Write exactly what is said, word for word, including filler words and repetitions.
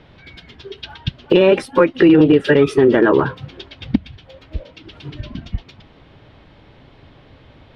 i-export ko yung difference ng dalawa.